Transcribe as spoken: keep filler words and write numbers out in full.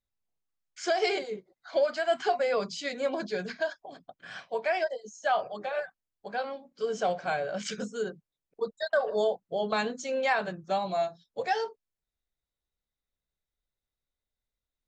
所以我觉得特别有趣。你有没有觉得？我刚刚有点笑，我刚刚我刚刚就是笑开了，就是我觉得我我蛮惊讶的，你知道吗？我刚刚